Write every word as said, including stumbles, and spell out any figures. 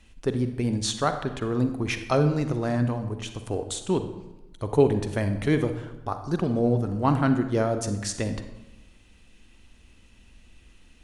that he had been instructed to relinquish only the land on which the fort stood, according to Vancouver, but little more than one hundred yards in extent.